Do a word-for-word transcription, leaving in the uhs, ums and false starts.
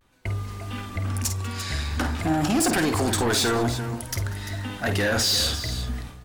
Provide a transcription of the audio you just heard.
Uh, he has a pretty cool torso, I guess.